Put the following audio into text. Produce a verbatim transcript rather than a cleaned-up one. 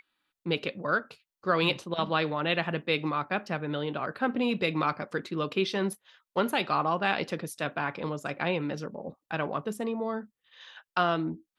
make it work. Growing it to the level I wanted. I had a big mock-up to have a million dollar company, big mock-up for two locations. Once I got all that, I took a step back and was like, I am miserable. I don't want this anymore. Um,